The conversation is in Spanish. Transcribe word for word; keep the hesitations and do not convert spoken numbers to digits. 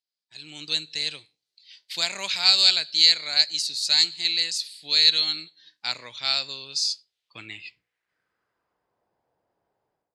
al mundo entero. Fue arrojado a la tierra y sus ángeles fueron arrojados con él.